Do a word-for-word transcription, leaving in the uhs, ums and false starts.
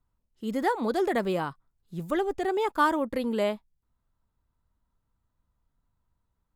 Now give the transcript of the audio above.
இதுதான் முதல் தடவையா? இவ்வளவு திறமையா கார் ஓட்டறீங்களே!